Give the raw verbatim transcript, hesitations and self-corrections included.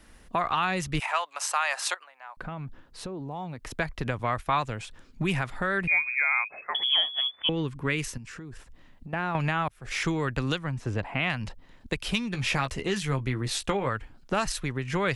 Our eyes beheld Messiah certainly now come, so long expected of our fathers. We have heard him full of grace and truth. Now, now, for sure, deliverance is at hand. The kingdom shall to Israel be restored. Thus we rejoice.